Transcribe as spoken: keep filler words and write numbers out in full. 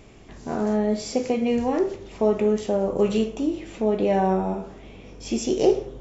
uh, secondary one for those uh O J T for their C C A